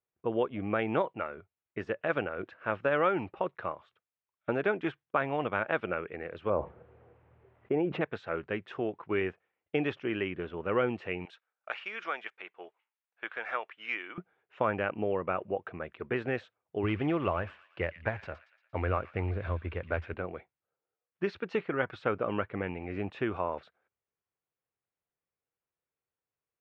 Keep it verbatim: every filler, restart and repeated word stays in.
But what you may not know is that Evernote have their own podcast. And they don't just bang on about Evernote in it as well. In each episode, they talk with industry leaders or their own teams, a huge range of people who can help you find out more about what can make your business or even your life get better. And we like things that help you get better, don't we? This particular episode that I'm recommending is in two halves.